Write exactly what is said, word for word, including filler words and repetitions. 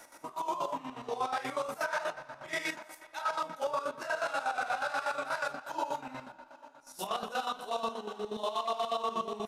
ويثبت أقدامكم. صدق الله.